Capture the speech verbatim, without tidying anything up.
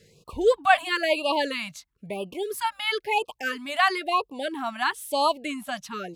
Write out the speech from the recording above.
खूब बढ़िया लागि रहल अछि। बेडरूमसँ मेल खाइत अलमीरा लेबाक मन हमरा सभ दिनसँ छल।